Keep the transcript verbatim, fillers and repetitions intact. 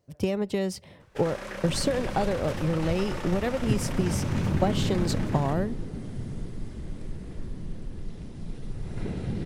damages or or certain other, or you're late, whatever these these questions are,